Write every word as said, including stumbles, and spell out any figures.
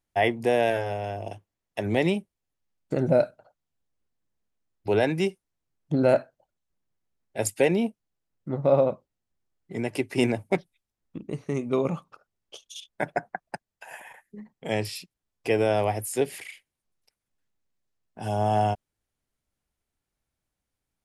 اللعيب ده ألماني؟ لا. بولندي؟ لا. أسباني؟ اه. إناكي بينا. دورك. ماشي. كده واحد صفر. آه